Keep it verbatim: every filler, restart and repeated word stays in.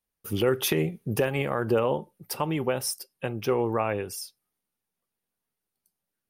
Lerche, Danny Ardell, Tommy West, and Joe Arias.